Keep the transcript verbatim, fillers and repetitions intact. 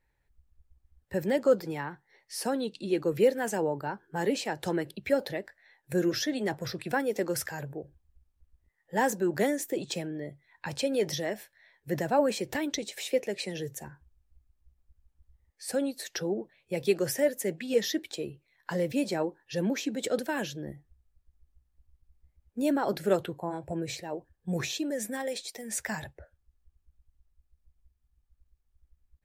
Pewnego dnia Sonik i jego wierna załoga, Marysia, Tomek i Piotrek, wyruszyli na poszukiwanie tego skarbu. Las był gęsty i ciemny, a cienie drzew wydawały się tańczyć w świetle księżyca. Sonic czuł, jak jego serce bije szybciej, ale wiedział, że musi być odważny. Nie ma odwrotu, pomyślał. Musimy znaleźć ten skarb.